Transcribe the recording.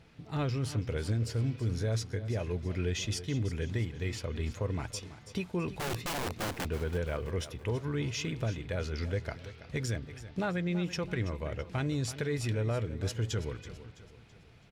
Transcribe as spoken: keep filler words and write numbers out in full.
A ajuns în prezent să împânzească dialogurile și schimburile de idei sau de informații. Ticul confirmă punctul de vedere al rostitorului și îi validează judecata. Exemplu: n-a venit nicio primăvară, ani în străzile la rând, despre ce vorbim?